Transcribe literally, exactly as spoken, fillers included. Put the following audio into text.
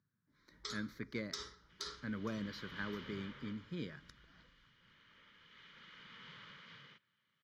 and forget an awareness of how we're being in here.